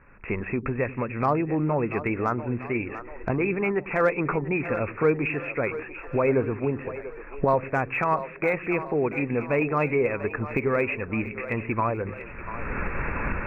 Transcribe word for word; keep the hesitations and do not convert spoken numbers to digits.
who possess much valuable knowledge of these lands and seas, and even in the terra incognita of Frobisher Straits, whalers of winter, whilst our charts scarcely afford even a vague idea of the configuration of these extensive islands.